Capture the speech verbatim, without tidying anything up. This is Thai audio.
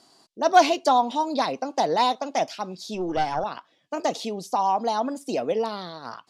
แล้วไปให้จองห้องใหญ่ตั้งแต่แรกตั้งแต่ทำคิวแล้วอ่ะตั้งแต่คิวซ้อมแล้วมันเสียเวลา